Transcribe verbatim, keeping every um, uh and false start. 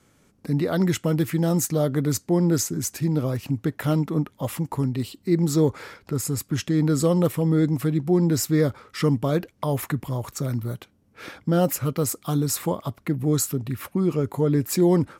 Denn die angespannte Finanzlage des Bundes ist hinreichend bekannt und offenkundig. Ebenso, dass das bestehende Sondervermögen für die Bundeswehr schon bald aufgebraucht sein wird. Merz hat das alles vorab gewusst und die frühere Koalition